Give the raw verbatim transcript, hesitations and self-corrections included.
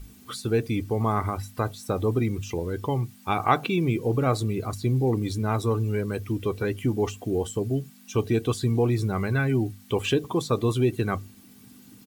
Svätý pomáha stať sa dobrým človekom? A akými obrazmi a symbolmi znázorňujeme túto tretiu božskú osobu? Čo tieto symboly znamenajú? To všetko sa dozviete na